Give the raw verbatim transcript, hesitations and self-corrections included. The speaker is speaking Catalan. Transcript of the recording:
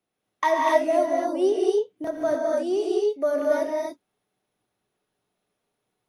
El que veu vi no pot dir borrat.